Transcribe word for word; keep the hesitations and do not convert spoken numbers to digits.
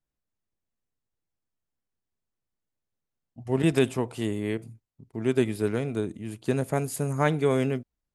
Bully de çok iyi. Bully de güzel oyun da Yüzüklerin Efendisi'nin hangi oyunu